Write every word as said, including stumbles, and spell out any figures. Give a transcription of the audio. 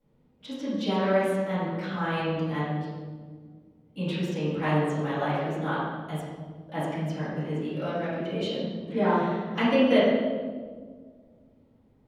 just a generous and kind and interesting presence in my life who's not as as concerned with his ego and reputation. Yeah. I think that